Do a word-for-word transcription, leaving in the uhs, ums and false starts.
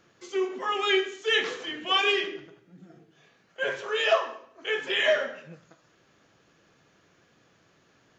Superlean sixty, buddy! It's real! It's here!